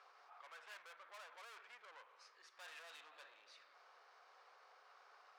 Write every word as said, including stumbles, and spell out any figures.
Come sempre, qual è, qual è il titolo? Sparirò di Luca Risio.